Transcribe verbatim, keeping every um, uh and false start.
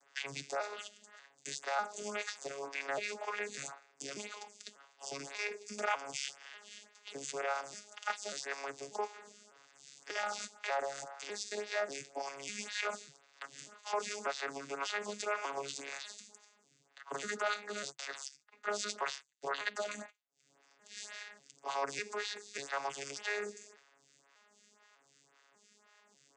invitados, está un extraordinario colega y amigo, Jorge Ramos, que fuera hasta hace muy poco la cara estrella de Univisión. Jorge, un placer volvernos a encontrar. Muy buenos días. Jorge, ¿qué tal? Gracias. Gracias por, por invitarme. Jorge, pues estamos en usted.